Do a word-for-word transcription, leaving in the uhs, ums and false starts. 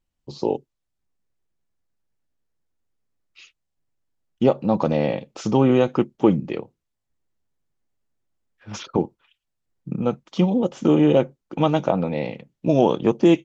そう。いや、なんかね、都度予約っぽいんだよ。そう。な、基本は都度予約。まあなんかあのね、もう予定